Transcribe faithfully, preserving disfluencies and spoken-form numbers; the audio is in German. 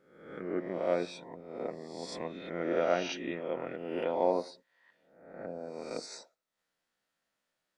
irgendwas, und dann muss man sich immer wieder reinschieben, weil man immer wieder raus. Äh, das